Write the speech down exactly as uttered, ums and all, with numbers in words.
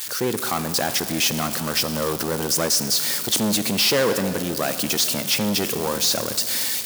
Creative Commons Attribution Non-Commercial No Derivatives License, which means you can share with anybody you like. You just can't change it or sell it.